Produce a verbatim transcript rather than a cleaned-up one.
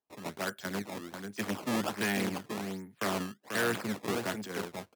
from a dark tendency, it includes things from Harrison's perspective